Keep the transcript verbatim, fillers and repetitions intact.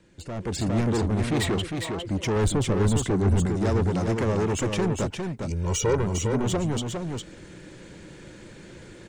Estaba persiguiendo los beneficios. Dicho eso, sabemos que desde mediados de la década de los ochenta, y no solo en los últimos años,